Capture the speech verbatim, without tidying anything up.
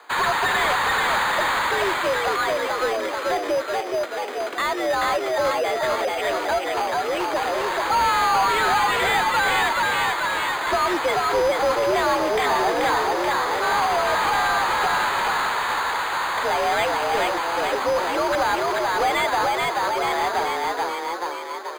Whenever, whenever, whenever, whenever.